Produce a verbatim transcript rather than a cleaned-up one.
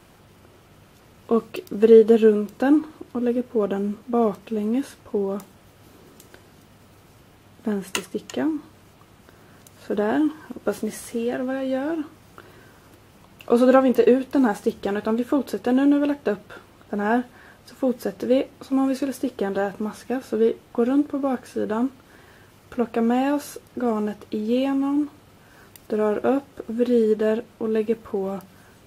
Och vrider runt den och lägger på den baklänges på vänsterstickan. Så där. Hoppas ni ser vad jag gör. Och så drar vi inte ut den här stickan utan vi fortsätter nu när vi lagt upp den här. Så fortsätter vi som om vi skulle sticka en rät maska. Så vi går runt på baksidan. Plockar med oss garnet igenom. Drar upp, vrider och lägger på